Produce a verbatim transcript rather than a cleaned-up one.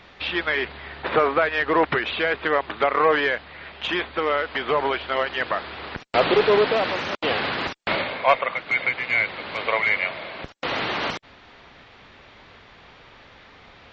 Причиной создания группы. Счастья вам, здоровья, чистого безоблачного неба. А группа в этапе. Астрахань присоединяется к поздравлениям.